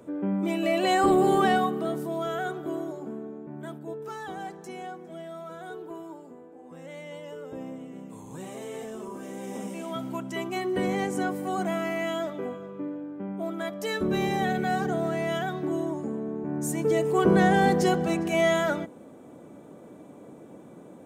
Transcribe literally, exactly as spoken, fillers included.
milele uwe ubavu wangu, nakupatia moyo wangu. Wewe, wewe ni wakutengeneza furaha yangu, unatembea na roho yangu, sije kunacha peke yangu.